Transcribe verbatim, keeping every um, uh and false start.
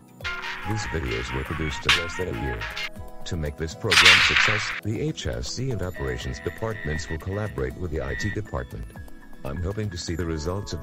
These videos were produced in less than a year. To make this program success, the H S C and operations departments will collaborate with the I T department. I'm hoping to see the results of